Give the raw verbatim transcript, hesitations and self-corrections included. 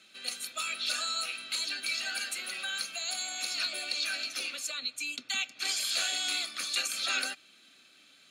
My shiny teeth that glisten, just like